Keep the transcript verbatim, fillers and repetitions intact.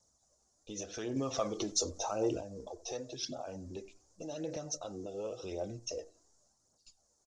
Diese Filme vermitteln zum Teil einen authentischen Einblick in eine ganz andere Realität.